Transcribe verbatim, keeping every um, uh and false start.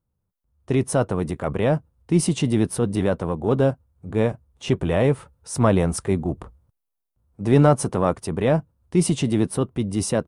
тридцатого декабря тысяча девятьсот девятого года Г. Чепляев, Смоленской губ. двенадцатого октября тысяча девятьсот пятьдесят